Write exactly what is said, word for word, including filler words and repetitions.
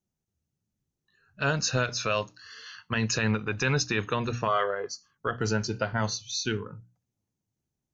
Ernst Herzfeld maintained that the dynasty of Gondophares represented the House of Sauron.